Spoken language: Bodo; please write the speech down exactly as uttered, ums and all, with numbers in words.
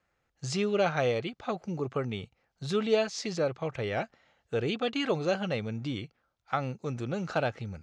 जिउराहायारि फावखुंगुरफोरनि जुलियास सिजार फावथाया ओरैबादि रंजाहोनायमोन दि आं उन्दुनो ओंखाराखैमोन।